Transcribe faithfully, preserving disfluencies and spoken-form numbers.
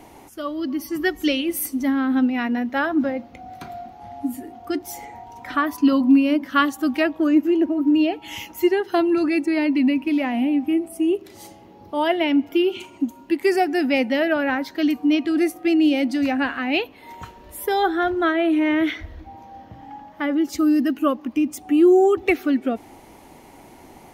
So this is the place जहाँ हमें आना था, बट कुछ खास लोग नहीं है। खास तो क्या, कोई भी लोग नहीं है, सिर्फ हम लोग हैं जो यहाँ डिनर के लिए आए हैं। You can see all empty because of the weather, और आजकल इतने टूरिस्ट भी नहीं है जो यहाँ आए। सो so, हम आए हैं, I will show you the property, it's beautiful property.